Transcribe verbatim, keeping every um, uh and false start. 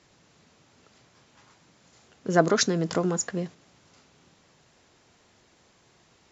заброшенное метро в москве